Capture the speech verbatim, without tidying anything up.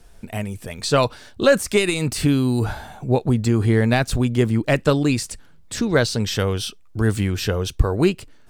anything. So let's get into what we do here, and that's we give you at the least two wrestling shows, review shows per week.